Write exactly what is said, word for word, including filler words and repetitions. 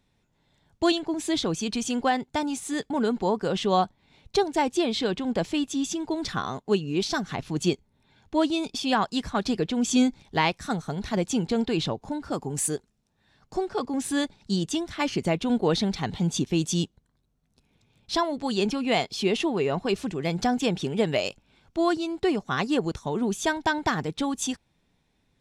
波音公司首席执行官丹尼斯·穆伦伯格说，正在建设中的飞机新工厂位于上海附近，波音需要依靠这个中心来抗衡它的竞争对手空客公司。空客公司已经开始在中国生产喷气飞机。商务部研究院学术委员会副主任张建平认为，波音对华业务投入相当大的周期。